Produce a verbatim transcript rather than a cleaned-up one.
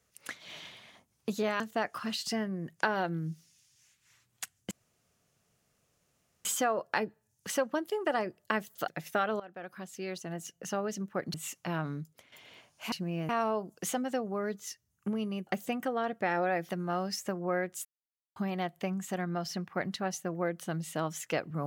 Yeah, that question. Um, so I, so one thing that I, I've th- I've thought a lot about across the years, and it's it's always important to, um, to me, how some of the words we need. I think a lot about I've the most the words point at things that are most important to us. The words themselves get ruined.